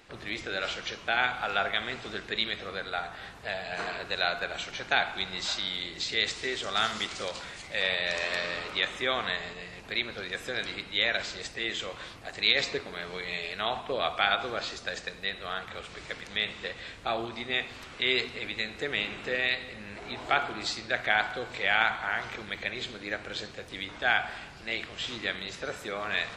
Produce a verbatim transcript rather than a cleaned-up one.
dal punto di vista della società, allargamento del perimetro della, eh, della, della società, quindi si, si è esteso l'ambito eh, di azione. Il perimetro di azione di, di ERA si è esteso a Trieste, come voi è noto, a Padova, si sta estendendo anche auspicabilmente a Udine, e evidentemente il patto di sindacato, che ha anche un meccanismo di rappresentatività nei consigli di amministrazione,